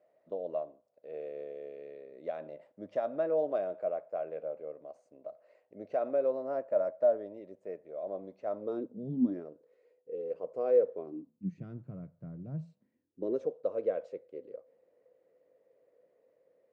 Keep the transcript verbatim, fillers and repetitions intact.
da olan, e, yani mükemmel olmayan karakterleri arıyorum aslında. Mükemmel olan her karakter beni irite ediyor ama mükemmel olmayan, e, hata yapan, düşen karakterler bana çok daha gerçek geliyor.